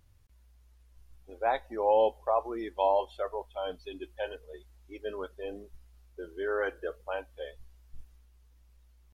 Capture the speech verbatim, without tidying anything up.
The vacuole probably evolved several times independently, even within the Viridiplanae.